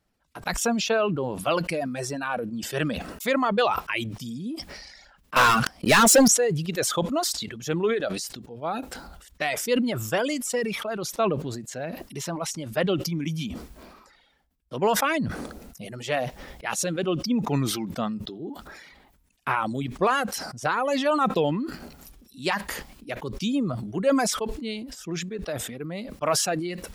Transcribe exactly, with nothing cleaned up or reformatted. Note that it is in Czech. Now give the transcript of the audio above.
A tak jsem šel do velké mezinárodní firmy. Firma byla í té a já jsem se díky té schopnosti dobře mluvit a vystupovat v té firmě velice rychle dostal do pozice, kdy jsem vlastně vedl tým lidí. To bylo fajn, jenomže já jsem vedl tým konzultantů a můj plat záležel na tom, jak jako tým budeme schopni služby té firmy prosadit